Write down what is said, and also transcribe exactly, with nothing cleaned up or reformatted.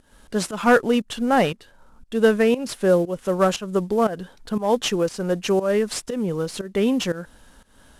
Does the heart leap tonight? Do the veins fill with the rush of the blood, tumultuous in the joy of stimulus or danger?